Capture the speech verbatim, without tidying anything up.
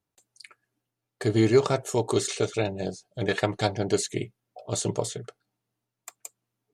Cyfeiriwch at ffocws llythrennedd yn eich amcanion dysgu os yn bosibl